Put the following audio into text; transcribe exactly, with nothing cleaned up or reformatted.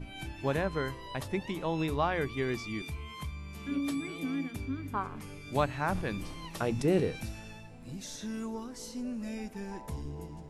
Whatever, I think the only liar here is you. What happened? I did it.